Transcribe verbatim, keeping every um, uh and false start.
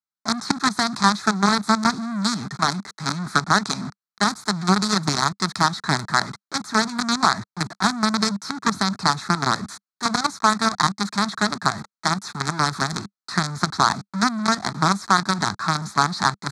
And two percent cash rewards on what you need, like paying for parking. That's the beauty of the Active Cash credit card. It's ready when you are, with unlimited two percent cash rewards. The Wells Fargo Active Cash credit card. That's real life ready. Terms apply. Learn more at wells fargo dot com slash active.